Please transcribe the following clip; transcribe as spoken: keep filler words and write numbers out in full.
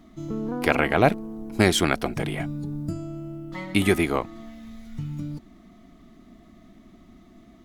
que regalar es una tontería. Y yo digo,